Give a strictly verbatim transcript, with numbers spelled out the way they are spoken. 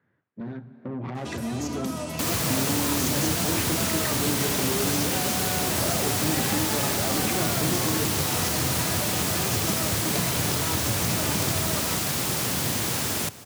né? Honrar a camisa,